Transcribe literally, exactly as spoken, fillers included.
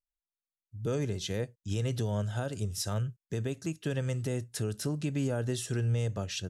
Böylece yeni doğan her insan bebeklik döneminde tırtıl gibi yerde sürünmeye başladı.